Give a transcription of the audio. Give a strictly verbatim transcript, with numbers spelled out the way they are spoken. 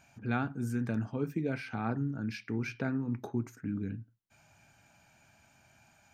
sind dann häufiger Schaden an Stoßstangen und Kotflügeln.